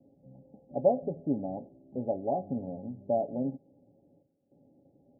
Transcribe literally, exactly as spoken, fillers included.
Above the shoe mount is a locking ring that links